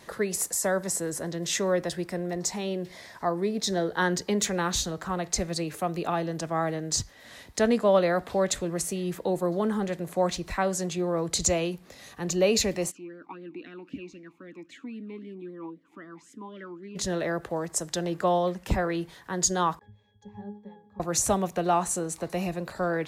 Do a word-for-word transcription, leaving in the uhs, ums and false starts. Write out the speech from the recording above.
increase services and ensure that we can maintain our regional and international connectivity from the island of Ireland. Donegal Airport will receive over one hundred forty thousand euro today, and later this year I will be allocating a further three million euro for our smaller regional airports of Donegal, Kerry and Knock to help them cover some of the losses that they have incurred